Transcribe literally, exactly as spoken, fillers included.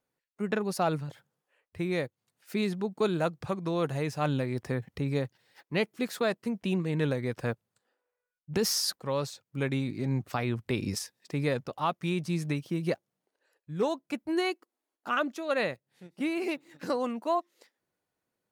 Twitter को साल भर, ठीक है। फेसबुक को लगभग दो ढाई साल लगे थे, ठीक है। नेटफ्लिक्स को आई थिंक तीन महीने लगे थे। This cross bloody in five days, ठीक है। तो आप ये चीज देखिए कि लोग कितने कामचोर है कि उनको